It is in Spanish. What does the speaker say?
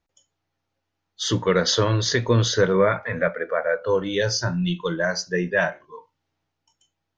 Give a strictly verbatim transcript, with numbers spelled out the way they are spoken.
Su corazón se conserva en la Preparatoria San Nicolás de Hidalgo.